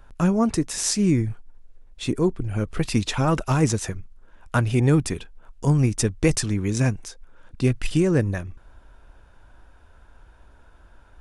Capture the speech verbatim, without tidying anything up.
I wanted to see you." She opened her pretty child eyes at him, and he noted, only to bitterly resent, the appeal in them.